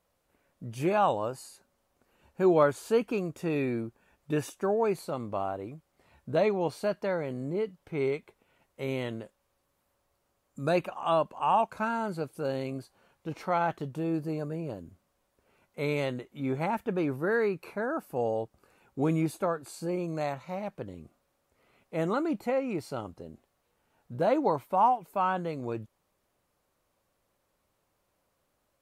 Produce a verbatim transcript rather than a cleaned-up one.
jealous, who are seeking to destroy somebody, they will sit there and nitpick and make up all kinds of things to try to do them in. And you have to be very careful when you start seeing that happening. And let me tell you something. They were fault finding with